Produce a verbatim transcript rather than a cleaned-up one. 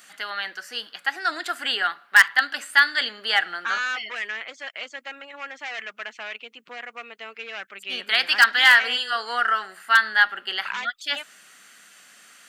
este momento, sí. Está haciendo mucho frío. Va, está empezando el invierno, entonces... Ah, bueno, eso eso también es bueno saberlo, para saber qué tipo de ropa me tengo que llevar, porque... Sí, tráete campera, abrigo, gorro, bufanda, porque las aquí noches...